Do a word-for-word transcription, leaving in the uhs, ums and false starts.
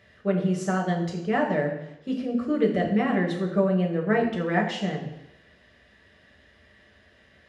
When he saw them together, he concluded that matters were going in the right direction.